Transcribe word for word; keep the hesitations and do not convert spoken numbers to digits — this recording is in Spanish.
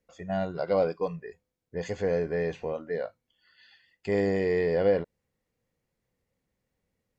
al final acaba de conde, de jefe de, de su aldea. Que, a ver,